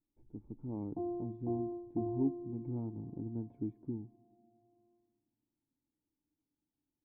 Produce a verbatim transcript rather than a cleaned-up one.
The Fakar are zoned to Hope Medrano Elementary School.